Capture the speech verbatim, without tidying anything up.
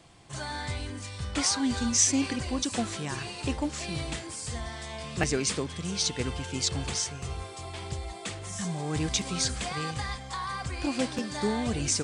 Pessoa em quem sempre pude confiar e confio. Mas eu estou triste pelo que fiz com você. Amor, eu te fiz sofrer. Provoquei dor em seu